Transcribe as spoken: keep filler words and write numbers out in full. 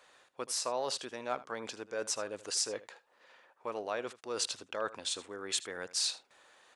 What solace do they not bring to the bedside of the sick? What a light of bliss to the darkness of weary spirits!